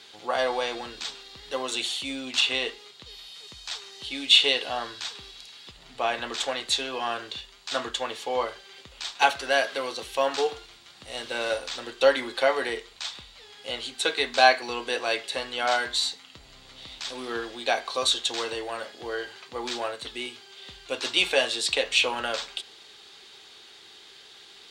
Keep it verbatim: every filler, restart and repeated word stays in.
right away when there was a huge hit, huge hit um, by number twenty-two on number twenty-four. After that, there was a fumble, and uh, number thirty recovered it, and he took it back a little bit, like ten yards, and we were we got closer to where they wanted, where where we wanted to be, but the defense just kept showing up.